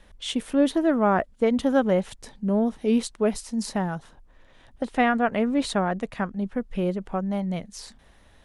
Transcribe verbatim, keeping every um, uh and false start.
She flew to the right, then to the left, north, east, west, and south, but found on every side the company prepared upon their nets.